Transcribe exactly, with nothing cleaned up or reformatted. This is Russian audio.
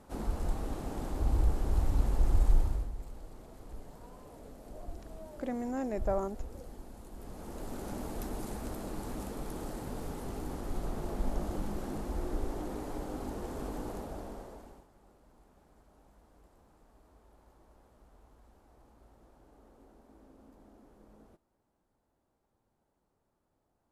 Криминальный талант.